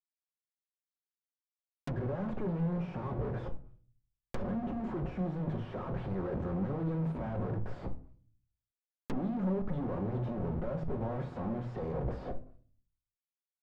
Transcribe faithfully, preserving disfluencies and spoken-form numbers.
Good afternoon, shoppers. Thank you for choosing to shop here at Vermilion Fabrics. We hope you are making the best of our summer sales.